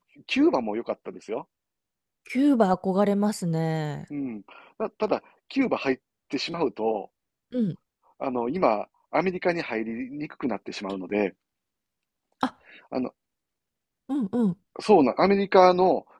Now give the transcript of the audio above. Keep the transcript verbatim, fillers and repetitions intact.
キューバも良かったですよ。キューバ憧れますね。うん。たただ、キューバ入ってしまうと、うん。あの、今、アメリカに入りにくくなってしまうので、あ、あの、うんうん。そうな、アメリカの